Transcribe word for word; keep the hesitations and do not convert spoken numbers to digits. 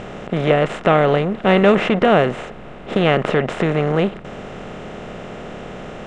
"Yes, darling, I know she does," he answered soothingly.